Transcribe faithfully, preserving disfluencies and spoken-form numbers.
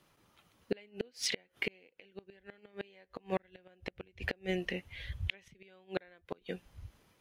La industria, que el gobierno no veía como relevante políticamente, recibió un gran apoyo.